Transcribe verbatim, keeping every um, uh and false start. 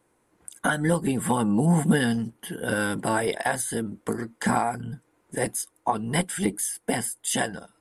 I'm looking for a movement uh, by Asim Khan that's on Netflix best channel.